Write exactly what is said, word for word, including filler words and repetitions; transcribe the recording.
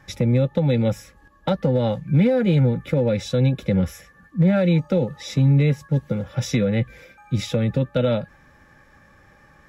してみようと思います。あとは、メアリーも今日は一緒に来てます。メアリーと心霊スポットの橋をね、一緒に撮ったら、